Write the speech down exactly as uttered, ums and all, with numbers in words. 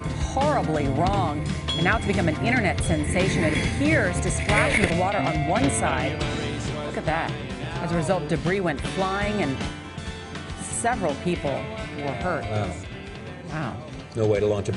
horribly wrong. And now it's become an internet sensation. It appears to splash into the water on one side. Look at that. As a result, debris went flying and several people were hurt. Wow. Wow. No way to launch a